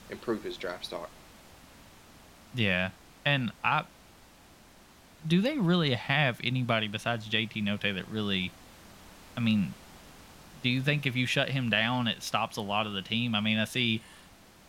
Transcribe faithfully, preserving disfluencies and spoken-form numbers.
improve his draft stock. Yeah, and I do they really have anybody besides J T Note that really, I mean, do you think if you shut him down, it stops a lot of the team? I mean, I see